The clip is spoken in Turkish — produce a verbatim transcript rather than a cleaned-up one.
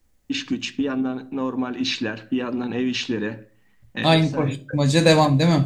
İş güç, bir yandan normal işler, bir yandan ev işleri e, Aynı vesaire. koşturmaca devam değil mi?